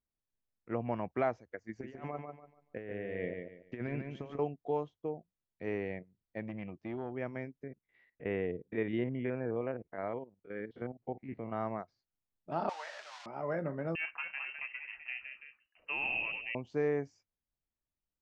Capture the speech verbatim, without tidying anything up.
Los monoplazas, que así se llaman, eh, tienen solo un costo, eh, en diminutivo, obviamente, eh, de diez millones de dólares cada uno. Entonces, eso es un poquito nada más. Ah, bueno, ah, bueno, menos. Entonces,